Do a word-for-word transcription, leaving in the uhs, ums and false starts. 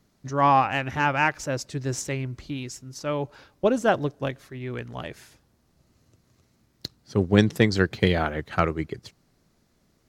draw and have access to the same piece. And so what does that look like for you in life? So when things are chaotic, how do we get through?